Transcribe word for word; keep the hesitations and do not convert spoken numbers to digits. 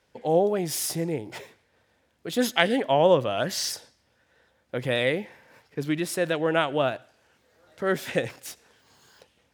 always sinning, which is, I think, all of us, okay? Because we just said that we're not what? Perfect.